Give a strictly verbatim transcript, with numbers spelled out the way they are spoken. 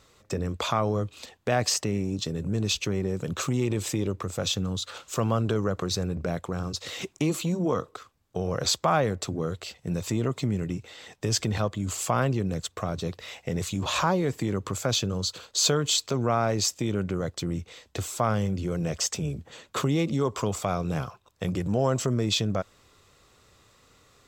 and empower backstage and administrative and creative theater professionals from underrepresented backgrounds. If you work or aspire to work in the theater community, this can help you find your next project. And if you hire theater professionals, search the Rise Theater Directory to find your next team. Create your profile now and get more information by